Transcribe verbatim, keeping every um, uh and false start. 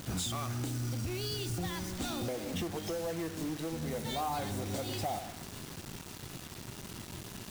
Yes. Uh. Triple threat right here, three drills. We have live at the top.